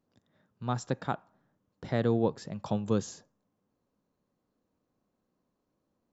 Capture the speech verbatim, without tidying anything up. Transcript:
Mastercard Pedal Works and Converse